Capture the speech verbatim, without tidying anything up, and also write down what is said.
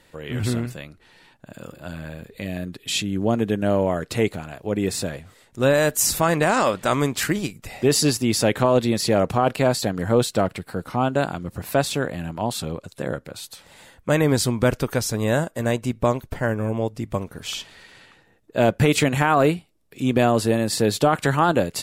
or mm-hmm. something. Uh, and she wanted to know our take on it. What do you say? Let's find out. I'm intrigued. This is the Psychology in Seattle podcast. I'm your host, Doctor Kirk Honda. I'm a professor, and I'm also a therapist. My name is Humberto Castañeda, and I debunk paranormal debunkers. Uh, patron Hallie emails in and says, Doctor Honda,